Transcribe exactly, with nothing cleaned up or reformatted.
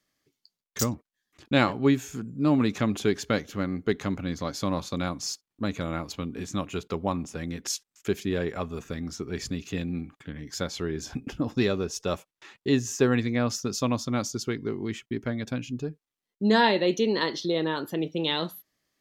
Cool. Now, we've normally come to expect when big companies like Sonos announce, make an announcement, it's not just the one thing, it's fifty-eight other things that they sneak in, including accessories and all the other stuff. Is there anything else that Sonos announced this week that we should be paying attention to? No, they didn't actually announce anything else.